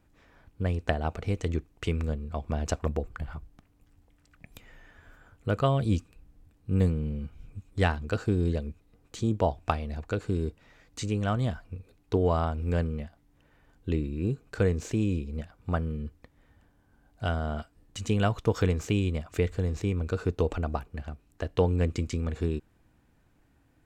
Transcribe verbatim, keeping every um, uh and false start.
ในแต่ละประเทศจะหยุดพิมพ์เงินออกมาจากระบบนะครับแล้วก็อีกหนึ่งอย่างก็คืออย่างที่บอกไปนะครับก็คือจริงๆแล้วเนี่ยตัวเงินเนี่ยหรือ currency เนี่ยมันจริงๆแล้วตัว currency เนี่ย fiat currency มันก็คือตัวพันธบัตรนะครับแต่ตัวเงินจริงๆมันคือ